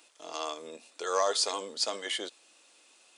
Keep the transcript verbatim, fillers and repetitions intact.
Um, there are some, some issues.